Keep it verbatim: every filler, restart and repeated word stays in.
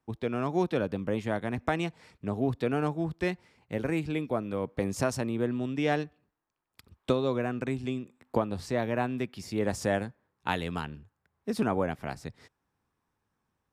guste o no nos guste, la Tempranillo acá en España, nos guste o no nos guste, el Riesling, cuando pensás a nivel mundial, todo gran Riesling, cuando sea grande, quisiera ser alemán. Es una buena frase.